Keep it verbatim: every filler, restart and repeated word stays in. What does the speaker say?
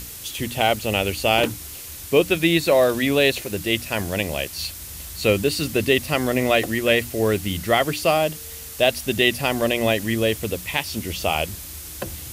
There's two tabs on either side. Both of these are relays for the daytime running lights. So this is the daytime running light relay for the driver's side. That's the daytime running light relay for the passenger side.